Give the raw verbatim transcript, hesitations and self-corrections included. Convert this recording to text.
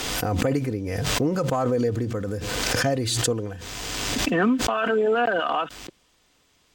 படிக்கிறீங்க. உங்கள் பார்வையில் எப்படிப்படுது? ஹாரிஸ் சொல்லுங்களேன். என் பார்வையில்